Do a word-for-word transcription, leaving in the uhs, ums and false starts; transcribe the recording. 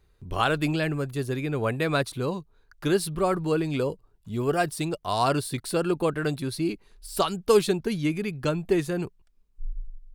Bharat, England మధ్య జరిగిన one day మ్యాచ్లో క్రిస్ బ్రాడ్ బౌలింగ్లో యువరాజ్ సింగ్ ఆరు సిక్సర్లు కొట్టడం చూసి సంతోషంతో ఎగిరి గంతేసాను.